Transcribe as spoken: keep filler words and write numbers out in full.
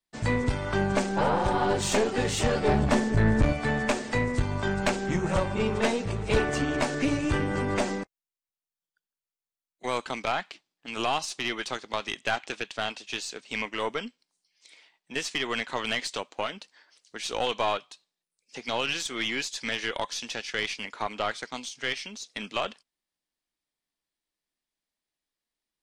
Ah, sugar, sugar, you help me make A T P. Welcome back. In the last video we talked about the adaptive advantages of hemoglobin. In this video we're going to cover the next stop point, which is all about technologies we use to measure oxygen saturation and carbon dioxide concentrations in blood.